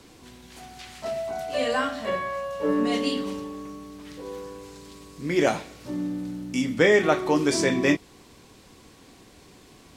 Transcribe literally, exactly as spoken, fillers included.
Y el ángel me dijo: mira y ve la condescendencia